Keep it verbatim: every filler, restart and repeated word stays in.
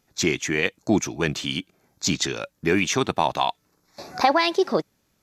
解决雇主问题。记者刘玉秋的报道。台湾一口